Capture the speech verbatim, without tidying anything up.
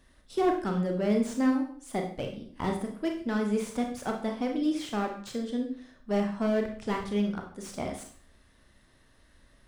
Here come the bells now, said Peggy, as the quick noisy steps of the heavily shod children were heard clattering up the stairs.